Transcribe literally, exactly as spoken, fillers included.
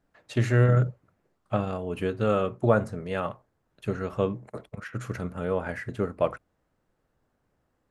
其实，呃，我觉得不管怎么样，就是和同事处成朋友，还是就是保持。